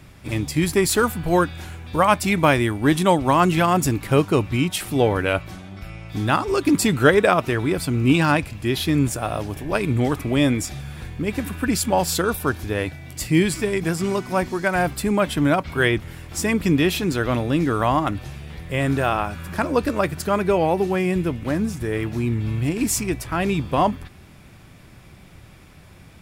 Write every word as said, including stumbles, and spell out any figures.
And Tuesday Surf Report brought to you by the original Ron Johns in Cocoa Beach, Florida. Not looking too great out there. We have some knee-high conditions uh, with light north winds, making for pretty small surf for today. Tuesday doesn't look like we're going to have too much of an upgrade. Same conditions are going to linger on. And uh, kind of looking like it's going to go all the way into Wednesday. We may see a tiny bump